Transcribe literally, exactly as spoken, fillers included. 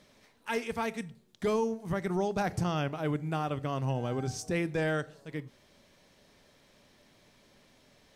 I, if I could go, if I could roll back time, I would not have gone home. I would have stayed there like a